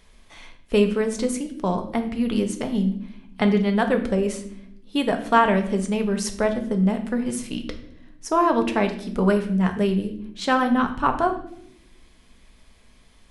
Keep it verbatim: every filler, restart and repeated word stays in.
Favor is deceitful, and beauty is vain. And in another place, he that flattereth his neighbor spreadeth a net for his feet. So I will try to keep away from that lady. Shall I not, Papa?